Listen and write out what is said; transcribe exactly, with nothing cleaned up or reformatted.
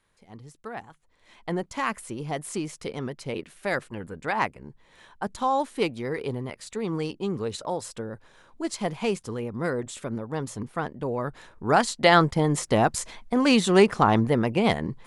and his breath, and the taxi had ceased to imitate Fafnir the dragon, a tall figure in an extremely English ulster, which had hastily emerged from the Remsen front door, rushed down ten steps, and leisurely climbed them again,